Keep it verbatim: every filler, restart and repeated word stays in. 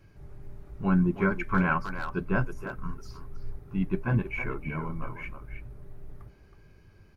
When the judge pronounced the death sentence, the defendant showed no emotion.